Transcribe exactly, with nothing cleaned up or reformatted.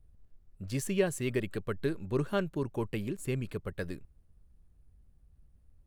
ஜிசியா சேகரிக்கப்பட்டு புர்ஹான்பூர் கோட்டையில் சேமிக்கப்பட்டது.